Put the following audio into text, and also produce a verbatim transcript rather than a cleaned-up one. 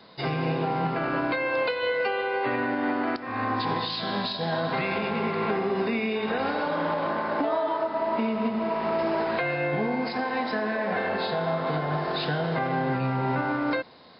只剩下地府里的光影，木材在燃烧的声音。